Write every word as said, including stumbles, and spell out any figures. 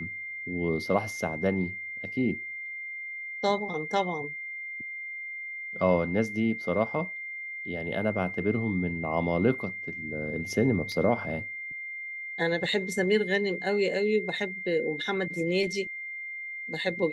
وصلاح السعدني أكيد. طبعًا، طبعًا. آه، الناس دي بصراحة يعني أنا باعتبرهم من عمالقة ال السينما بصراحة يعني. أنا باحب سمير غانم أوي، أوي، وباحب ومحمد هنيدي باحبه